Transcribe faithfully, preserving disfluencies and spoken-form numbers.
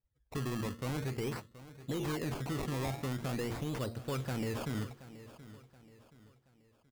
Including both bonus today, major institutional Western foundations like the Ford Foundation,